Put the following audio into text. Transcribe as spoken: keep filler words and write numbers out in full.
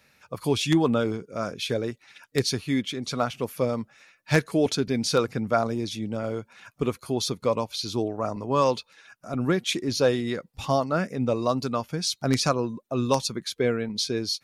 Of course, you will know, uh, Shelley, it's a huge international firm headquartered in Silicon Valley, as you know, but of course have got offices all around the world. And Rich is a partner in the London office, and he's had a, a lot of experiences